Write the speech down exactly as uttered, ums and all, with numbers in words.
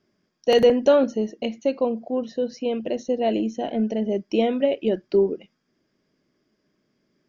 Desde entonces, este concurso siempre se realiza entre septiembre y octubre.